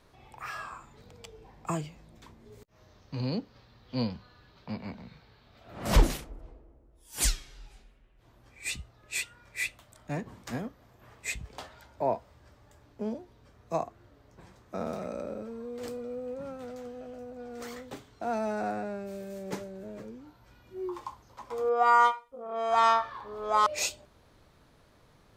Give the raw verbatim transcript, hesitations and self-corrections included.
Ay. Mm. Mm. Mm. Mm. Hein? Hein? Oh. Mm. Oh. Uh. Uh.